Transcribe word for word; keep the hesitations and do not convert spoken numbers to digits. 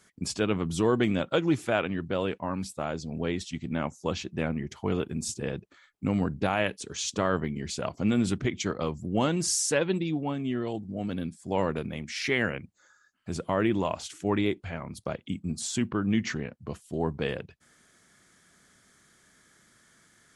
Instead of absorbing that ugly fat on your belly, arms, thighs, and waist, you can now flush it down your toilet instead. No more diets or starving yourself. And then there's a picture of one seventy-one-year-old woman in Florida named Sharon has already lost forty-eight pounds by eating super nutrient before bed.